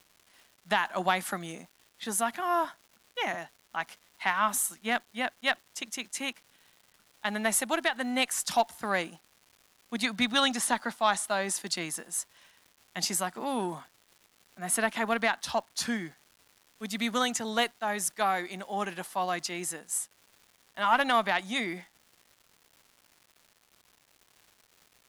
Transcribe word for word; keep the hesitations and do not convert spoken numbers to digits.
that away from you. She was like, oh, yeah, like house, yep, yep, yep, tick, tick, tick. And then they said, what about the next top three? Would you be willing to sacrifice those for Jesus? And she's like, ooh. And they said, okay, what about top two? Would you be willing to let those go in order to follow Jesus? And I don't know about you,